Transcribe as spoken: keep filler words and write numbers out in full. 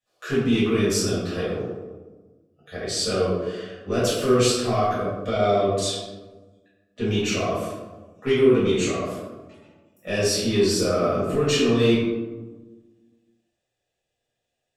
could be a Grand Slam title. Okay, so let's first talk about Dimitrov, Grigor Dimitrov, as he is uh, unfortunately